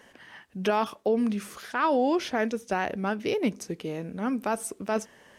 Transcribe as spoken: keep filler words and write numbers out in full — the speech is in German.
Doch um die Frau scheint es da immer wenig zu gehen. Ne? Was, was